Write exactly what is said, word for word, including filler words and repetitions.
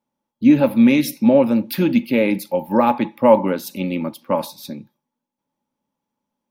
You have missed more than two decades of rapid progress in image processing.